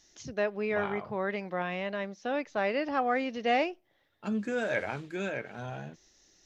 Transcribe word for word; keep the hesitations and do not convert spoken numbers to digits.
that we are wow. recording, Brian. I'm so excited. How are you today? I'm good. I'm good. Uh,